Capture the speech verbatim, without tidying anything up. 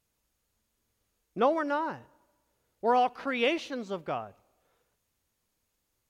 No, we're not. We're all creations of God.